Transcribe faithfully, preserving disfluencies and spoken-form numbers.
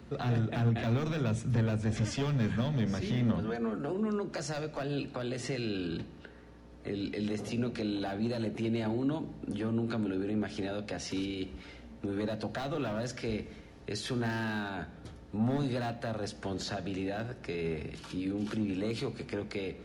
al, al calor de las de las decisiones, ¿no? Me imagino. Sí, pues bueno, uno nunca sabe cuál cuál es el, el el destino que la vida le tiene a uno. Yo nunca me lo hubiera imaginado que así me hubiera tocado. La verdad es que es una muy grata responsabilidad que y un privilegio que creo que